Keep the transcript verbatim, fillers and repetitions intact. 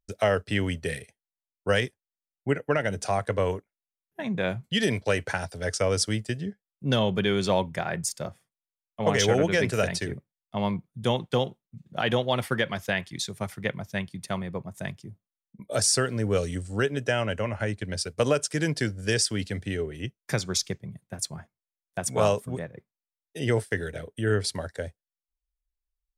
our P O E day, right? We're not going to talk about... Kinda. You didn't play Path of Exile this week, did you? No, but it was all guide stuff. I want okay, well, we'll get into that too. You. I want, don't, don't, I don't want to forget my thank you. So if I forget my thank you, tell me about my thank you. I certainly will. You've written it down. I don't know how you could miss it. But let's get into this week in P O E. Because we're skipping it. That's why. That's why well, I'm forgetting. You'll figure it out. You're a smart guy.